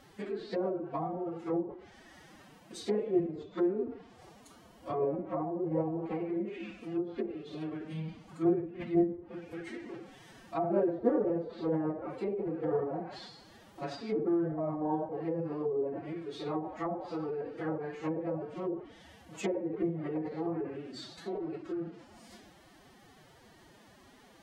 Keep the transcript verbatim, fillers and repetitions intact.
You can sell the bottle of soap, especially if it's true. Uh, you probably have okay-ish, you know, sickness that would be good if you did a treatment. I've got a Duralex, so I've taken the Duralex. I see a bird in my wall that has a little of that mucus, and I'll drop some of that Duralex right down the throat and check the cream index on it, and it's totally true.